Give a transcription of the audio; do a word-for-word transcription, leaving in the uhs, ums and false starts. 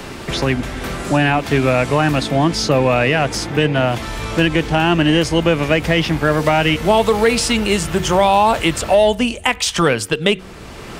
Actually went out to uh, Glamis once, so uh, yeah, it's been uh, been a good time, and it is a little bit of a vacation for everybody. While the racing is the draw, it's all the extras that make